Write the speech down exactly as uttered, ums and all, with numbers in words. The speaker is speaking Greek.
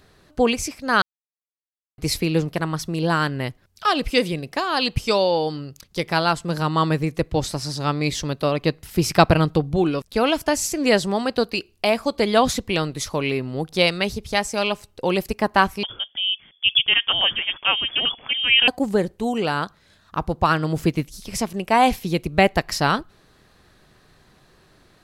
πολύ συχνά τις φίλες μου και να μας μιλάνε. Άλλοι πιο ευγενικά, άλλοι πιο και καλά, ας πούμε, γαμάμε, δείτε πώς θα σας γαμίσουμε τώρα και φυσικά παίρναν τον μπούλο. Και όλα αυτά σε συνδυασμό με το ότι έχω τελειώσει πλέον τη σχολή μου και με έχει πιάσει όλα, όλη αυτή η κατάθλιψη. Μια κουβερτούλα από πάνω μου φοιτητική και ξαφνικά έφυγε, την πέταξα.